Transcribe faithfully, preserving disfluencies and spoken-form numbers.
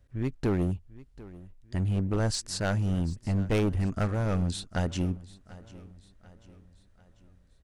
victory, and he blessed Sahim and bade him arouse Ajib.